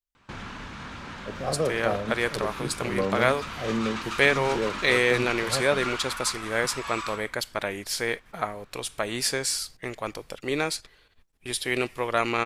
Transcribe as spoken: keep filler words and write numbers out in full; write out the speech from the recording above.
Estoy área de trabajo está muy bien pagado, pero eh, en la universidad hay muchas facilidades en cuanto a becas para irse a otros países en cuanto terminas. Yo estoy en un programa